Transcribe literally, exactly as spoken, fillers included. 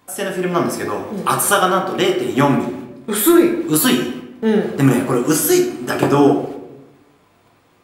製のフィルムなんですけど、うん、厚さがなんと れいてんよんミリ。薄い薄い、うん、でもねこれ薄いんだけど